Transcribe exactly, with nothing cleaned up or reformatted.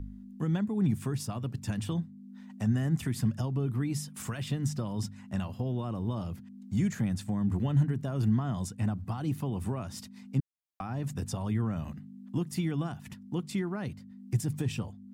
Remember when you first saw the potential? And then through some elbow grease, fresh installs, and a whole lot of love, you transformed one hundred thousand miles and a body full of rust into a drive that's all your own. Look to your left. Look to your right. It's official.